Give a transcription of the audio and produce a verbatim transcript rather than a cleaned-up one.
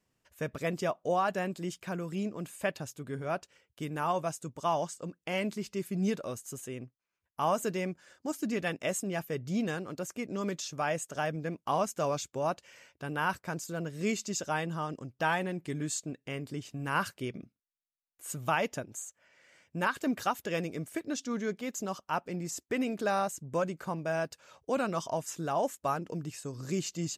Verbrennt ja ordentlich Kalorien und Fett, hast du gehört. Genau, was du brauchst, um endlich definiert auszusehen. Außerdem musst du dir dein Essen ja verdienen und das geht nur mit schweißtreibendem Ausdauersport. Danach kannst du dann richtig reinhauen und deinen Gelüsten endlich nachgeben. Zweitens. Nach dem Krafttraining im Fitnessstudio geht's noch ab in die Spinning Class, Body Combat oder noch aufs Laufband, um dich so richtig